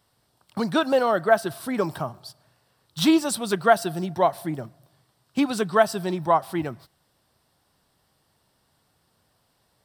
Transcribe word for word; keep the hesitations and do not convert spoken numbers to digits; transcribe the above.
When good men are aggressive, freedom comes. Jesus was aggressive and he brought freedom. He was aggressive and he brought freedom.